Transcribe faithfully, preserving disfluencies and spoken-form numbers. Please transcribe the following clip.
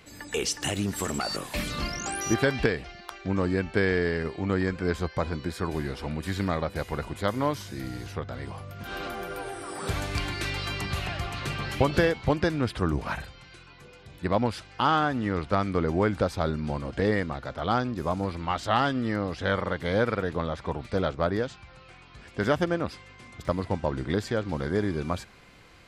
Estar informado. Vicente, un oyente, un oyente de esos para sentirse orgulloso. Muchísimas gracias por escucharnos y suerte, amigo. Ponte, ponte en nuestro lugar. Llevamos años dándole vueltas al monotema catalán, llevamos más años R que R con las corruptelas varias. Desde hace menos estamos con Pablo Iglesias, Monedero y demás.